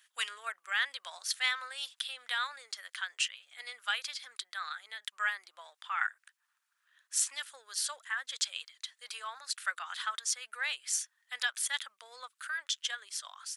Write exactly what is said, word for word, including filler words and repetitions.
when Lord Brandyball's family came down into the country and invited him to dine at Brandyball Park. Sniffle was so agitated that he almost forgot how to say grace, and upset a bowl of currant jelly sauce